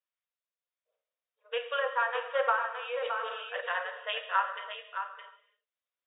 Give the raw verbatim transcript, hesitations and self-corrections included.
बिल्कुल अचानक से बात हुई है, बिल्कुल अचानक, सही आपने सही आपने